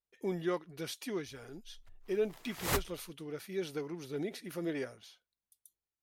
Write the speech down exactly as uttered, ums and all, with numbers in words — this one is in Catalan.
un lloc d'estiuejants, eren típiques les fotografies de grups d'amics i familiars.